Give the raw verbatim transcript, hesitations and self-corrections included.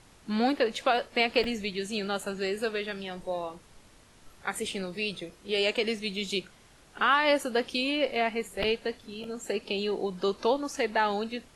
Muita, tipo, tem aqueles videozinhos, nossa, às vezes eu vejo a minha avó assistindo um vídeo, e aí aqueles vídeos de, ah, essa daqui é a receita que não sei quem, o, o doutor não sei da onde